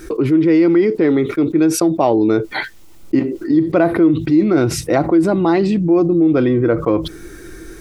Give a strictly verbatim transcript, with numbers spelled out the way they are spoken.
O Jundiaí é meio termo entre Campinas e São Paulo, né? E ir pra Campinas é a coisa mais de boa do mundo ali em Viracopos.